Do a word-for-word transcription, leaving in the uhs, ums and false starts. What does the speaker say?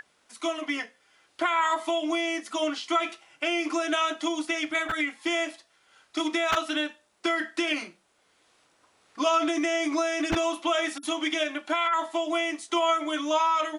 It's gonna be a powerful wind. It's gonna strike England on Tuesday, February fifth, two thousand thirteen. London, England, and those places will be getting a powerful windstorm with a lot of